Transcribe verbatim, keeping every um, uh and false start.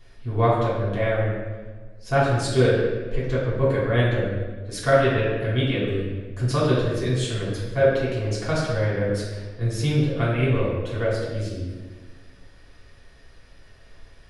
He walked up and down, sat and stood, picked up a book at random, discarded it immediately, consulted his instruments without taking his customary notes, and seemed unable to rest easy.